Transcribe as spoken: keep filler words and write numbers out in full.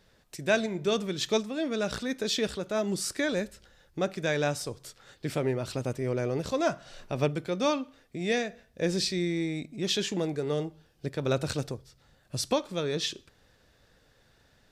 תדע למדוד ולשקול דברים ולהחליט איזושהי החלטה מושכלת מה כדאי לעשות. לפעמים ההחלטה תהיה אולי לא נכונה, אבל בגדול יהיה איזושהי, יש איזשהו מנגנון לקבלת החלטות. אז פה כבר יש